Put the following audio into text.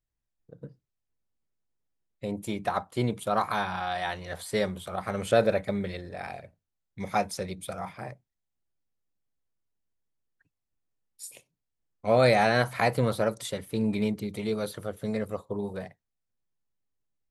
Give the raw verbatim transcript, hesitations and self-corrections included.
انتي تعبتيني بصراحة، يعني نفسيا بصراحة انا مش قادر اكمل المحادثة دي بصراحة. اه يعني انا في حياتي ما صرفتش ألفين جنيه، انتي بتقولي بصرف ألفين جنيه في الخروج يعني.